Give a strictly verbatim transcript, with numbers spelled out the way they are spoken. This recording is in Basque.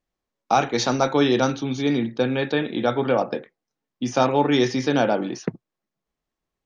Hark esandakoei erantzun zien Interneten irakurle batek, Izargorri ezizena erabiliz.